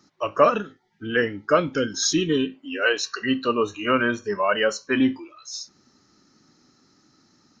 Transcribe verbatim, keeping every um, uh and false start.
A Carr le encanta el cine y ha escrito los guiones de varias películas.